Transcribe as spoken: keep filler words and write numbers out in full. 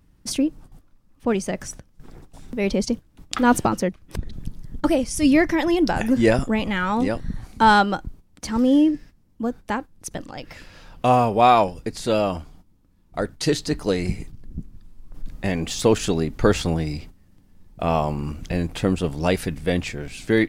Street, forty-sixth. Very tasty. Not sponsored. Okay, so you're currently in Bug yeah. right now. Yep. Um, tell me what that's been like. Uh, wow. It's uh, artistically and socially, personally, um, and in terms of life adventures, very